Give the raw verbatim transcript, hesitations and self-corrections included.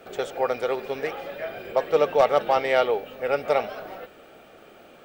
చేసుకోవడం జరుగుతుంది. భక్తులకు అన్నపానీయాలు నిరంతరం